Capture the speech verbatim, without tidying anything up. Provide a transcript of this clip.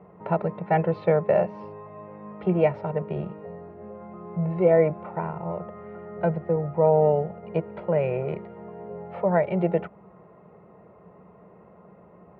Public Defender Service, P D S ought to be very proud of the role it played for our individual